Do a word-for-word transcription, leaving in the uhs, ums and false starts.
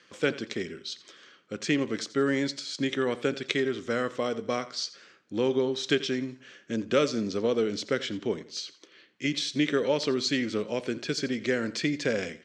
Authenticators. A team of experienced sneaker authenticators verify the box, logo, stitching, and dozens of other inspection points. Each sneaker also receives an authenticity guarantee tag,